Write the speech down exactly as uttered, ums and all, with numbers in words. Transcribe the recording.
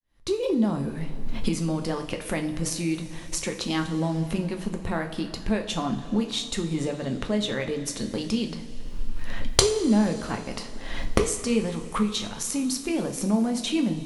Do you know, his more delicate friend pursued, stretching out a long finger for the parakeet to perch on, which, to his evident pleasure, it instantly did. Do you know, Claggett, this dear little creature seems fearless and almost human.